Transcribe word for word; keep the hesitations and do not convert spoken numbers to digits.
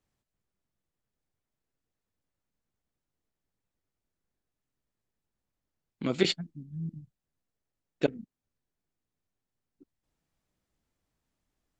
مفيش حد.